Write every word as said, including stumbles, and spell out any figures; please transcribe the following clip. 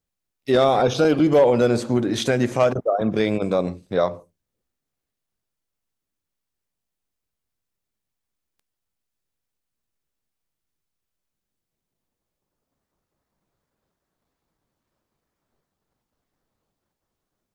Ja, schnell rüber und dann ist gut. Ich schnell die Fahrräder einbringen und dann, ja.